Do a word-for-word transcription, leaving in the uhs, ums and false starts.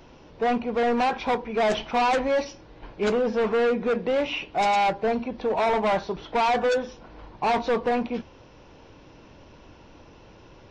Thank you very much. Hope you guys try this. It is a very good dish. Uh, thank you to all of our subscribers. Also, thank you